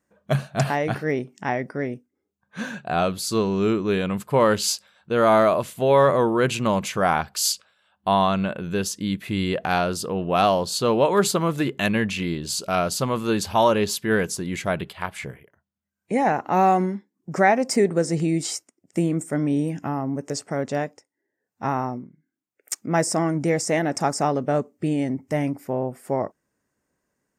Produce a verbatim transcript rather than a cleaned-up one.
I agree. I agree. Absolutely. And of course, there are four original tracks on this E P as well. So what were some of the energies, uh, some of these holiday spirits that you tried to capture here? Yeah, um, gratitude was a huge theme for me um, with this project. Um, my song, Dear Santa, talks all about being thankful for